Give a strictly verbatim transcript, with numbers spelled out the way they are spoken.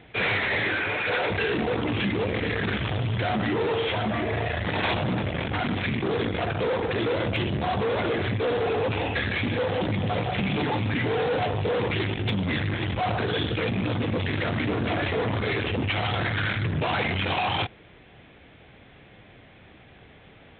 Evolución, cambios, han sido el factor que lo ha llevado al lector. Si no compartido contigo, porque tú eres parte del fenómeno que cambió la forma de escuchar. Baila.